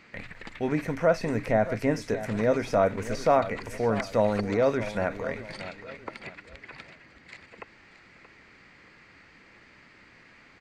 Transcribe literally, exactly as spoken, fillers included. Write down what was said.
We'll be compressing the cap against it from the other side with a socket before installing the other snap ring.